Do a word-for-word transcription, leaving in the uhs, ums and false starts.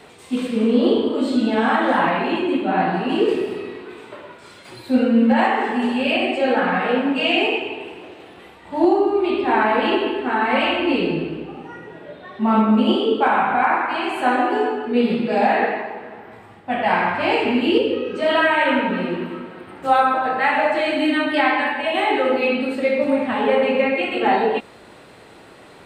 कितनी खुशियाँ लाई दिवाली, सुंदर दिए जलाएंगे, खूब मिठाई खाएंगे। मम्मी पापा के संग मिलकर पटाखे भी जलाएंगे। तो आपको पता है बच्चे, इस दिन हम क्या करते हैं, लोग एक दूसरे को मिठाइयाँ दे करके दिवाली